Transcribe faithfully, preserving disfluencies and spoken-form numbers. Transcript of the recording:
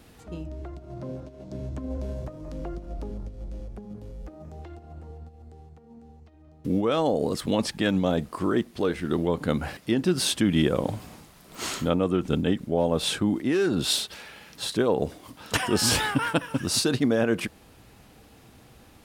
Sì. Well, it's once again my great pleasure to welcome into the studio none other than Nate Wallace, who is still the, the city manager